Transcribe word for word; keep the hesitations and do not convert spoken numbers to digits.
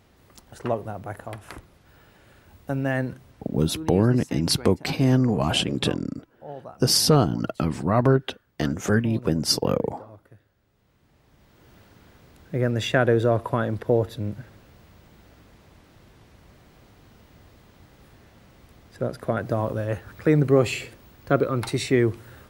Let's lock that back off. And then was born in Spokane, Washington, the son of Robert and Verdi Winslow. Again, the shadows are quite important. So that's quite dark there. Clean the brush, dab it on tissue,